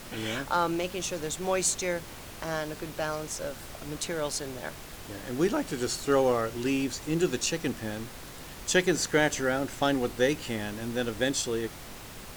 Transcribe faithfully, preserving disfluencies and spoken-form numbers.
Yeah. Um, making sure there's moisture and a good balance of materials in there. Yeah, and we like to just throw our leaves into the chicken pen. Chickens scratch around, find what they can, and then eventually